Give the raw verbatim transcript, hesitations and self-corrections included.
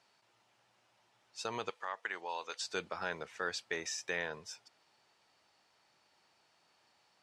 Some of the property wall that stood behind the first base stands.